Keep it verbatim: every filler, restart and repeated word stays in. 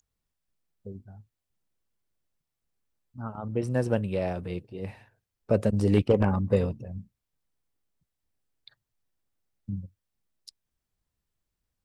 सही कहा। हाँ, बिजनेस बन गया है अब एक ये, पतंजलि के नाम पे होता है। हम्म।